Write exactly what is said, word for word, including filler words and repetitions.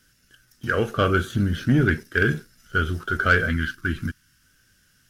Die Aufgabe ist ziemlich schwierig, gell?, versuchte Kai ein Gespräch mit